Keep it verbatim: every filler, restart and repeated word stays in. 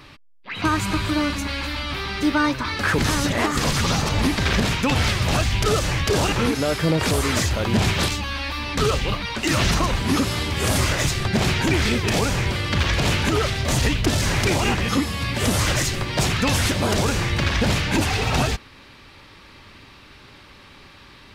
ファーストクローズディバイドカウンターどうだなかなか俺に足りないどう